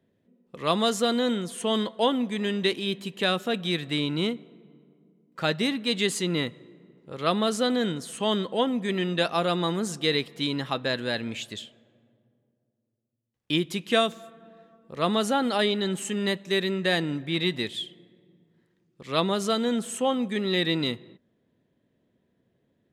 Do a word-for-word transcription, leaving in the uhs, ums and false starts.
Ramazan'ın son on gününde itikafa girdiğini, Kadir Gecesini Ramazan'ın son on gününde aramamız gerektiğini haber vermiştir. İtikaf, Ramazan ayının sünnetlerinden biridir. Ramazan'ın son günlerini